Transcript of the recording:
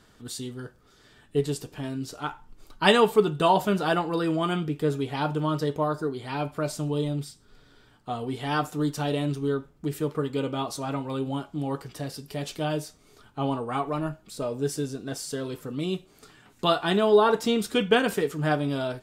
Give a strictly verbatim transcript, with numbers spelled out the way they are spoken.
receiver. It just depends. I I know for the Dolphins, I don't really want him because we have Devontae Parker, we have Preston Williams, uh, we have three tight ends we're we feel pretty good about. So I don't really want more contested catch guys. I want a route runner. So this isn't necessarily for me. But I know a lot of teams could benefit from having a